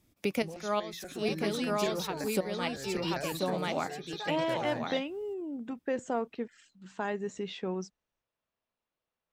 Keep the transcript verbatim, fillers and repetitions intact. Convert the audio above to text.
Because girls, we really do have we really do have so much to be thankful for. É bem do pessoal que faz esses shows